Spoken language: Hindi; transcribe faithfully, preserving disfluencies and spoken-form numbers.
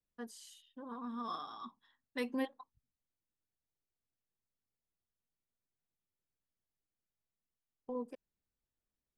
अच्छा हाँ। लाइक मैं। ओके।